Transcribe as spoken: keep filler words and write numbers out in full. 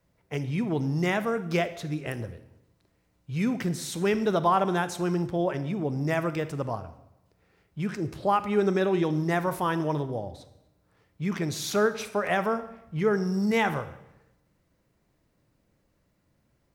and you will never get to the end of it. You can swim to the bottom of that swimming pool, and you will never get to the bottom. You can plop you in the middle, you'll never find one of the walls. You can search forever, you're never